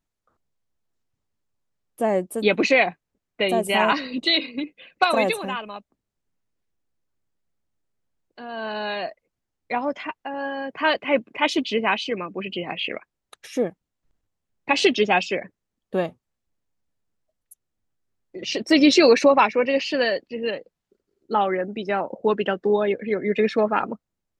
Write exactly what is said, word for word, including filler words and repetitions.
再再也不是。等一下，再猜，这范围再猜。这么大的吗？呃，然后他呃，他他他是直辖市吗？不是直辖市吧？是，他是直辖市。对，是最近是有个说法说这个市的就是老人比较活比较多，有有有这个说法吗？